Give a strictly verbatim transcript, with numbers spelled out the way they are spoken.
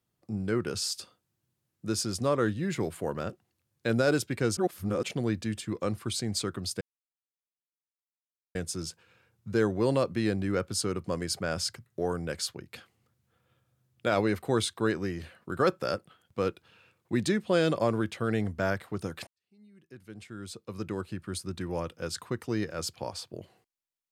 noticed. This is not our usual format, and that is because, unfortunately, due to unforeseen circumstances, there will not be a new episode of Mummy's Mask or next week. Now, we of course greatly regret that, but we do plan on returning back with our continued adventures of the Doorkeepers of the Duat as quickly as possible.